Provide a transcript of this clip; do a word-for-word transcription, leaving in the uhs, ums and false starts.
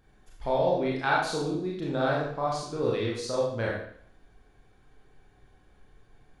Paul, we absolutely deny the possibility of self-merit.